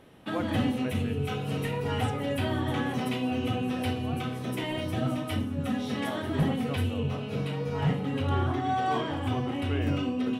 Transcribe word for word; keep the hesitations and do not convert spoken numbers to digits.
What is his message? For the prayer, but